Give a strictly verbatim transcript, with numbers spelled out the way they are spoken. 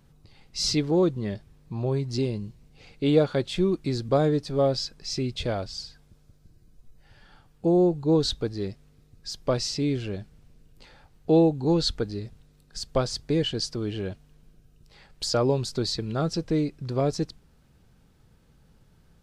Сегодня мой день, и я хочу избавить вас сейчас. О Господи, спаси же! О Господи, споспешествуй же! Псалом сто семнадцатый, двадцать